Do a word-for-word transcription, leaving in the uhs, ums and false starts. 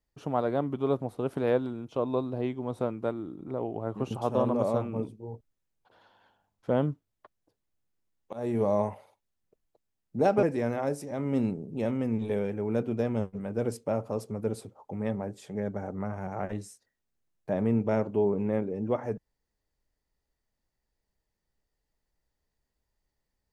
يخشوا على جنب دولت مصاريف العيال اللي ان شاء الله اللي هيجوا مثلا، ده ال- لو هيخش ان شاء حضانة الله، اه مثلا. مظبوط. فاهم. ايوه اه. لا بس يعني عايز يأمن يأمن ل- لولاده دايما المدارس بقى، خلاص المدارس الحكومية ما عادش جايبة همها، عايز تأمين برضه إن ال- الواحد